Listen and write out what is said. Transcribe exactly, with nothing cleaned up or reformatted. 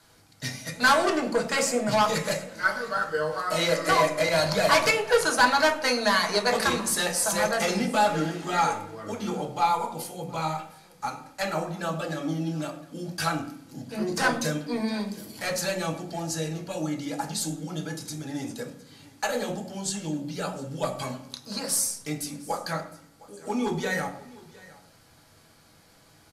Now, wouldn't quotation I think this is another thing now. You better come say anybody would you bar what for bar and I would not meaning who can tempt them. At young coupon say Nipa Wady, I just won't a better minute in them. And young coupon say you'll be a wapam. Yes, and what can only be a